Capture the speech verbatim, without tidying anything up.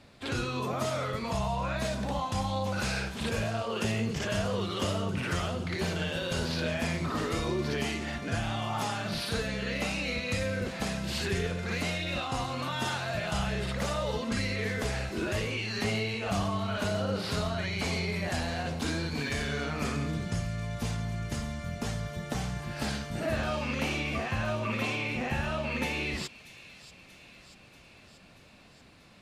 To her ma and pa, telling tales of drunkenness and cruelty. Now I'm sitting here, sipping on my ice cold beer, lazy on a sunny afternoon. Help me, help me, help me.